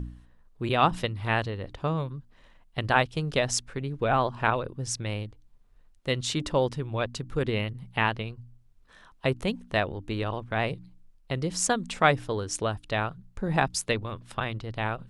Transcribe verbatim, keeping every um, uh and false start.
We often had it at home, and I can guess pretty well how it was made." Then she told him what to put in, adding, "I think that will be all right, and if some trifle is left out, perhaps they won't find it out."